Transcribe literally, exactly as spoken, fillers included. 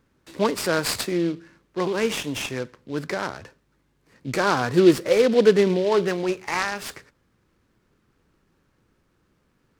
points us to relationship with God. God, who is able to do more than we ask